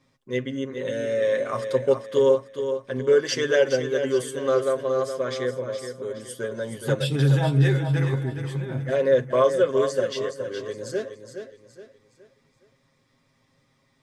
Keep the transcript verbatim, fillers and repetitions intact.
Ne bileyim eee ahtapottu. Hani böyle şeylerden ya da yosunlardan falan asla şey yapamaz. Böyle üstlerinden yüzemez. Kaçıracağım diye ödleri kopuyor diyorsun değil mi? Yani evet, bazıları da o yüzden şey yapıyor denize.